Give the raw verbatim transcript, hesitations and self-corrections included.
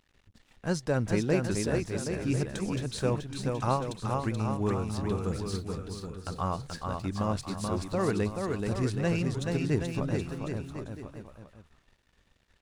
As Dante As later said, said, he had taught himself the art of bringing words into verse, an art that he mastered so thoroughly that his name was to live forever.